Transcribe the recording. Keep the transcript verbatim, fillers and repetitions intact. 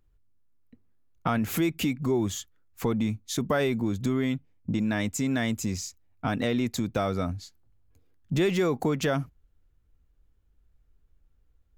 and free-kick goals for the Super Eagles during the nineteen nineties and early two thousands. J J Okocha